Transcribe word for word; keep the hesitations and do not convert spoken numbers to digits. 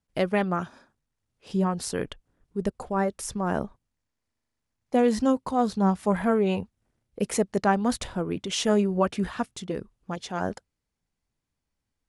"Erema," he answered, with a quiet smile. "There is no cause now for hurrying, except that I must hurry to show you what you have to do, my child."